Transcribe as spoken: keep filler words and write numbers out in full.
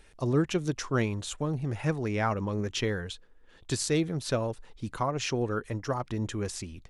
A lurch of the train swung him heavily out among the chairs. To save himself, he caught a shoulder and dropped into a seat.